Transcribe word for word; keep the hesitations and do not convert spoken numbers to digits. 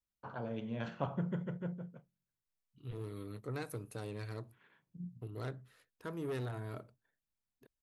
อะไรอย่างเงี้ยครับ เออก็น่าสนใจนะครับผมว่าถ้ามีเวลา